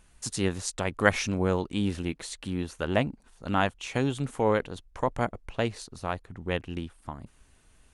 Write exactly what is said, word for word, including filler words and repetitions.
of this digression will easily excuse the length, and I have chosen for it as proper a place as I could readily find.